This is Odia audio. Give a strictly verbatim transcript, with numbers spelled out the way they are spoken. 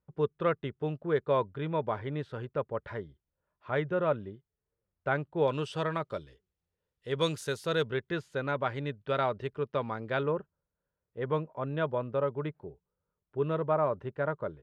ପୁତ୍ର ଟିପୁଙ୍କୁ ଏକ ଅଗ୍ରୀମ ବାହିନୀ ସହିତ ପଠାଇ ହାଇଦର ଅଲୀ ତାଙ୍କୁ ଅନୁସରଣ କଲେ ଏବଂ ଶେଷରେ ବ୍ରିଟିଶ ସେନାବାହିନୀ ଦ୍ୱାରା ଅଧିକୃତ ମାଙ୍ଗାଲୋର ଏବଂ ଅନ୍ୟ ବନ୍ଦରଗୁଡ଼ିକୁ ପୁନର୍ବାର ଅଧିକାର କଲେ ।